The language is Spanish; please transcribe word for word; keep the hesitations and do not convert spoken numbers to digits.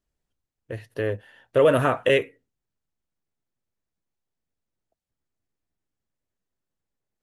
Este, pero bueno, ajá, eh,